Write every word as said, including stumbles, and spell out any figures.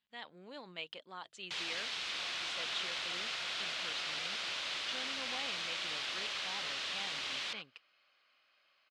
That will make it lots easier, she said cheerfully, impersonally, turning away and making a great clatter of pans in the sink.